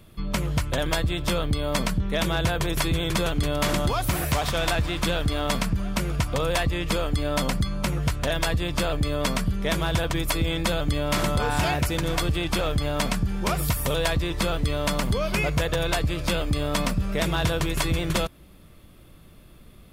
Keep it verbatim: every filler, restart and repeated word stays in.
ẹ má jíjọ mi o, kẹ má lọ bí ti Indo mi o. Wàṣọlá jíjọ mi o, ó yá jíjọ mi o. Ẹ má jíjọ mi o, kẹ má lọ bí ti Indo mi o. Tinubu jíjọ mi o, ó yá jíjọ mi o. Ọ̀tẹ́dọ́lá jíjọ mi o, kẹ má lọ bí ti Indo.